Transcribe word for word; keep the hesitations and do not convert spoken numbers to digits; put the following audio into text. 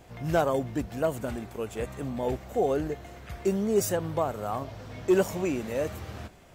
naraw bidla f'dan il-proġett imma wkoll in-nies hemm barra, il-ħwienet